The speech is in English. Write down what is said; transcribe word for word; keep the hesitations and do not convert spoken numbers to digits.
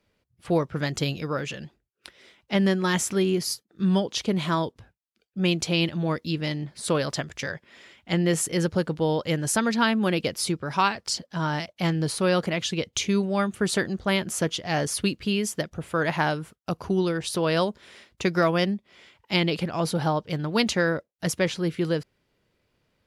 for preventing erosion. And then lastly, mulch can help maintain a more even soil temperature. And this is applicable in the summertime when it gets super hot, uh, and the soil can actually get too warm for certain plants, such as sweet peas that prefer to have a cooler soil to grow in. And it can also help in the winter, especially if you live